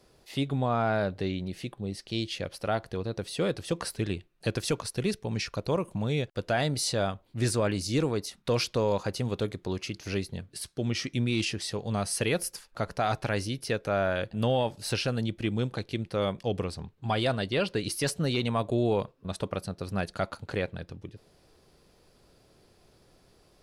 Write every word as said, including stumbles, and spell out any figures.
Figma, да и не Figma, и скетчи, абстракты, вот это все, это все костыли. Это все костыли, с помощью которых мы пытаемся визуализировать то, что хотим в итоге получить в жизни. С помощью имеющихся у нас средств как-то отразить это, но совершенно непрямым каким-то образом. Моя надежда, естественно, я не могу на сто процентов знать, как конкретно это будет.